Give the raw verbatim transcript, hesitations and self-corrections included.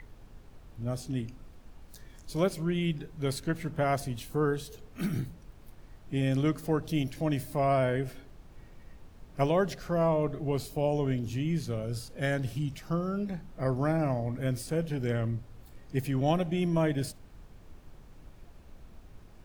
And that's neat. So let's read the scripture passage first. In Luke fourteen twenty-five, a large crowd was following Jesus, and he turned around and said to them, "If you want to be my disciples,